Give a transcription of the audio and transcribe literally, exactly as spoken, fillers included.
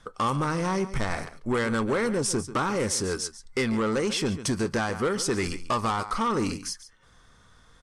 On my iPad, where an awareness of biases in relation to the diversity of our colleagues